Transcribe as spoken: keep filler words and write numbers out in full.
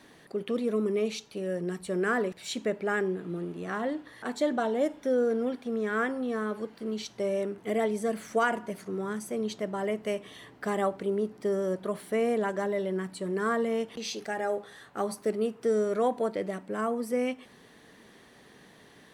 culturii românești naționale și pe plan mondial. Acel balet în ultimii ani a avut niște realizări foarte frumoase, niște balete care au primit trofee la galele naționale și care au, au stârnit ropote de aplauze.